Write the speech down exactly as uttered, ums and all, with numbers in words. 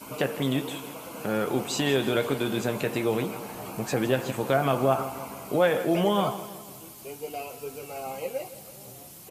quatre minutes euh, au pied de la côte de deuxième catégorie. Donc ça veut dire qu'il faut quand même avoir, ouais, au moins